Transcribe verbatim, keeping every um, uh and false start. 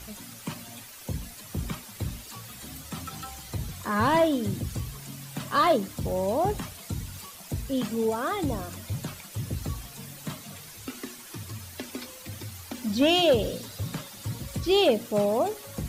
I. I for iguana. J. J for